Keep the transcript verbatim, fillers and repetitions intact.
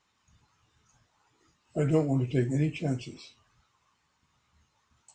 I don't want to take any chances.